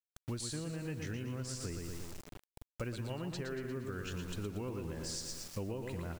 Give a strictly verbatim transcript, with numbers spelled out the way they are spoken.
was soon in a dreamless sleep, but his momentary reversion to the worldliness awoke him at